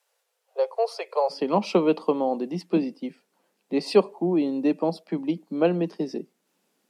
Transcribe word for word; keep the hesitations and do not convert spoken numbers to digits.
La conséquence est l'enchevêtrement des dispositifs, des surcoûts et une dépense publique mal maîtrisée.